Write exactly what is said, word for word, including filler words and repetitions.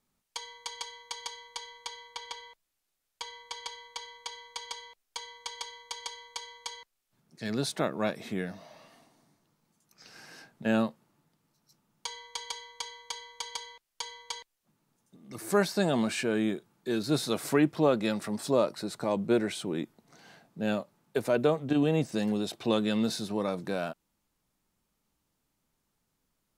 Okay, let's start right here. Now, the first thing I'm going to show you is this is a free plug-in from Flux. It's called Bittersweet. Now, if I don't do anything with this plug-in, this is what I've got.